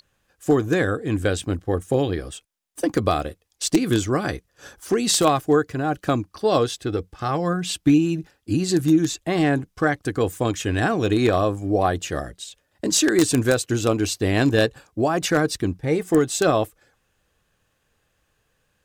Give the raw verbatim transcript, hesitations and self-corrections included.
for their investment portfolios. Think about it. Steve is right. Free software cannot come close to the power, speed, ease of use, and practical functionality of Y-Charts. And serious investors understand that Y-Charts can pay for itself